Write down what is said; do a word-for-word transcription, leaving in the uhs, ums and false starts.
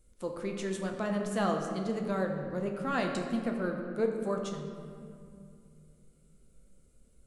For creatures went by themselves into the garden, where they cried to think of her good fortune.